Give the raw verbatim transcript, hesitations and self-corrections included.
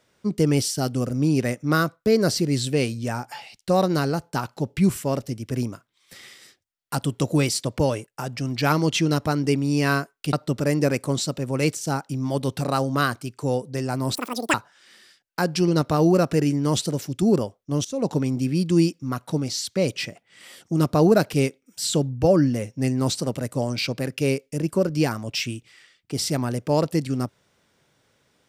messa a dormire, ma appena si risveglia torna all'attacco più forte di prima. A tutto questo poi aggiungiamoci una pandemia che ha fatto prendere consapevolezza in modo traumatico della nostra fragilità. Aggiunge una paura per il nostro futuro, non solo come individui ma come specie. Una paura che sobbolle nel nostro preconscio, perché ricordiamoci che siamo alle porte di una